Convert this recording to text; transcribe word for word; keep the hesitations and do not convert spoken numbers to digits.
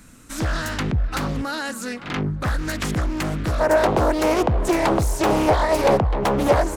Алмазы по ночному городу летим, сияет.